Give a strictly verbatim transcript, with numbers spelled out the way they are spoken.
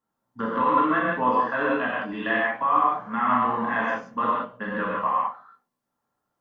The tournament was held at Lilac Park, now known as Bud Bender Park.